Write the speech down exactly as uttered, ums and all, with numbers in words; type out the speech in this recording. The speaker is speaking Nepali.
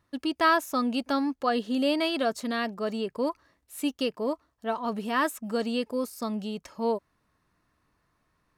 कल्पिता सङ्गीतम पहिले नै रचना गरिएको, सिकेको र अभ्यास गरिएको सङ्गीत हो।